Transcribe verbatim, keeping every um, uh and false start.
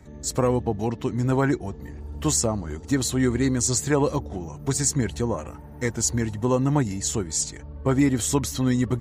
Справа по борту миновали отмель, ту самую, где в свое время застряла акула после смерти Лара. Эта смерть была на моей совести. Поверив в собственную непогрешимость,